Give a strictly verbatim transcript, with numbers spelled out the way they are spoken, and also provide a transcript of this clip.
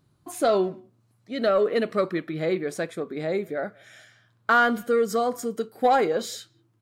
also, you know, inappropriate behavior, sexual behavior. And there's also the quiet